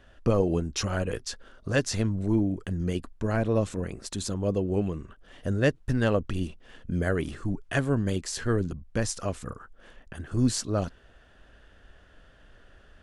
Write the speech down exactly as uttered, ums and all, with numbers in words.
Bowen tried it. Let him woo and make bridal offerings to some other woman, and let Penelope marry whoever makes her the best offer, and whose lot